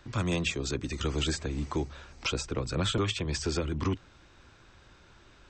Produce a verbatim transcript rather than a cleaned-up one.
pamięci o zabitych rowerzystach i ku przestrodze. Naszym gościem jest Cezary Brud.